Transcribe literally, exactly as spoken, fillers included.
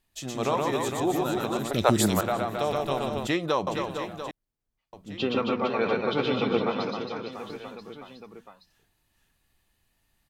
Mrowiec główny to dzień dobry. Dzień dobry panie redaktorze, dzień dobry państwu.